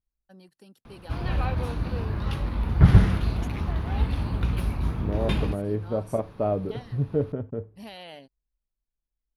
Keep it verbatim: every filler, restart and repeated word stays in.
Amigo tem que pegar Nossa, mas Nossa, afastada. É. é.